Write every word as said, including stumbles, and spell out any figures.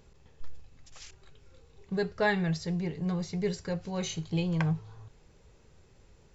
веб камера новосибирская площадь ленина